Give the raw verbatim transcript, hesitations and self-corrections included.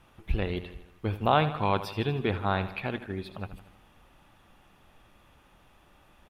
Played, with nine cards hidden behind categories on a